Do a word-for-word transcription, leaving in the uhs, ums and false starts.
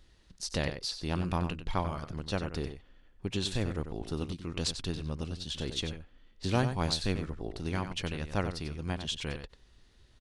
It states the unbounded power of the majority, which is favourable to the legal despotism of the legislature, is likewise favourable to the arbitrary authority of the magistrate.